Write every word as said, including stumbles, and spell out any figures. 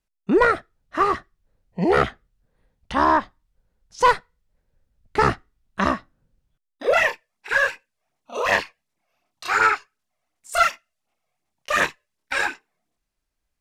ma, ha, na, ta, sa, ka, a. Ma, ha, na, ta, sa, ka, a.